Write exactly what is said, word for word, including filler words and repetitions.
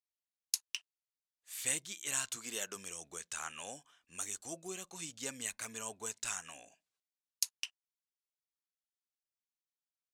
Bengi iratugire andũ mĩrongo ĩtano magĩkũngũĩra kũhingia mĩaka mĩrongo ĩtano.